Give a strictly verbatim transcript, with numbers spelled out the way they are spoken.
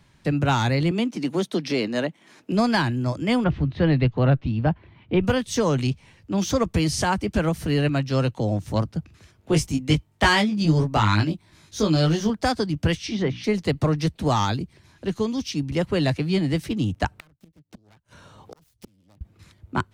sembrare, elementi di questo genere non hanno né una funzione decorativa e i braccioli non sono pensati per offrire maggiore comfort. Questi dettagli urbani sono il risultato di precise scelte progettuali riconducibili a quella che viene definita architettura ostile. Ma